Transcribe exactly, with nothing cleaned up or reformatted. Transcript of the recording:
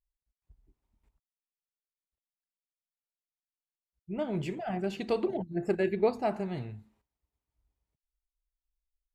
Não, demais. Acho que todo mundo, né? Você deve gostar também.